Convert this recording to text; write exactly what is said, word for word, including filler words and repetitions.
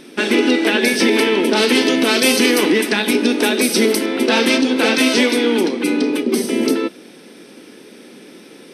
Tá lindo, tá lindinho, tá lindo, tá lindinho, e tá lindo, tá lindinho, tá lindo, tá lindinho.